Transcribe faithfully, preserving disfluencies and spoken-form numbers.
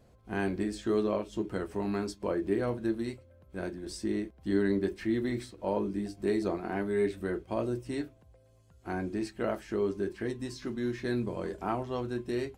And this shows also performance by day of the week, that you see during the three weeks, all these days on average were positive. And this graph shows the trade distribution by hours of the day.